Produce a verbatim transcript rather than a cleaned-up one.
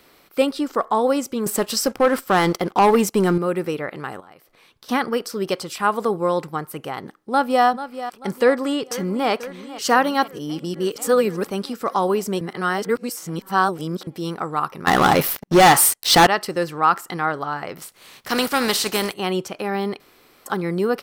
Thank you for always being such a supportive friend and always being a motivator in my life. Can't wait till we get to travel the world once again. Love ya. Love ya. And thirdly, to Nick, shouting out the silly, thank you for always making being a rock in my life. Yes, shout out to those rocks in our lives. Coming from Michigan, Annie to Aaron, on your new account.